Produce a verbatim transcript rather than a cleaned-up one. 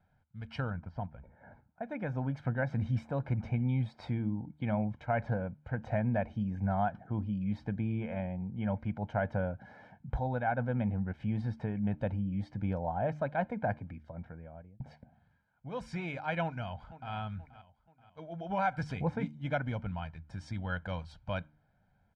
mature into something. I think as the weeks progress and he still continues to, you know, try to pretend that he's not who he used to be, and, you know, people try to pull it out of him and he refuses to admit that he used to be Elias, like, I think that could be fun for the audience. We'll see. I don't know. Um, we'll have to see. We'll see. You got to be open-minded to see where it goes. But